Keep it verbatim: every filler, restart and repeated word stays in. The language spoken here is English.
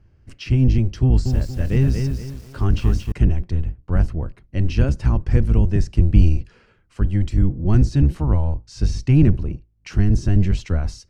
changing tool set that is conscious connected breathwork, and just how pivotal this can be for you to once and for all sustainably transcend your stress